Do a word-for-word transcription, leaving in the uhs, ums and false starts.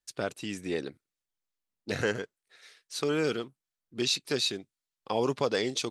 Ekspertiz diyelim. Soruyorum. Beşiktaş'ın Avrupa'da en çok